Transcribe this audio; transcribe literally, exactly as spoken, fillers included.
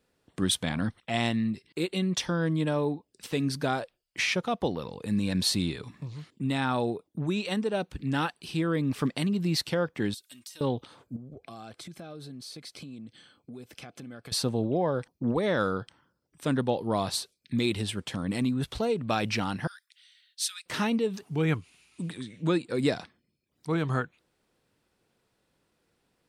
Bruce Banner. And it, in turn, you know, things got shook up a little in the M C U. Mm-hmm. Now, we ended up not hearing from any of these characters until uh, two thousand sixteen with Captain America Civil War, where Thunderbolt Ross made his return, and he was played by John Hurt. So it kind of... William. Well, uh, yeah. William Hurt.